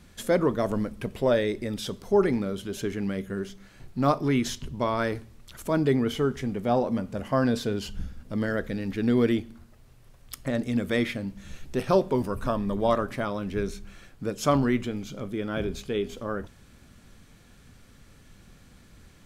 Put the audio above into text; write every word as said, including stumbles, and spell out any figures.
federal government to play in supporting those decision makers, not least by funding research and development that harnesses American ingenuity and innovation to help overcome the water challenges that some regions of the United States are